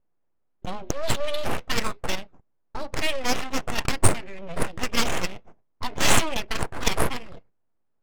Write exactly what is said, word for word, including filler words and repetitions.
Dans douze municipalités, aucune majorité absolue ne s'est dégagée, abaissant les partis à saluer.